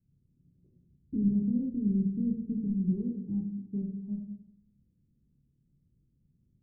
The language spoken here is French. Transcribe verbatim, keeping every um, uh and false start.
Il aurait été initié au taekwondo ainsi qu'au stretch.